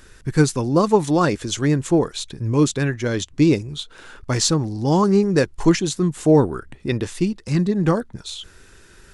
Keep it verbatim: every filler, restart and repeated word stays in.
because the love of life is reinforced in most energized beings by some longing that pushes them forward in defeat and in darkness.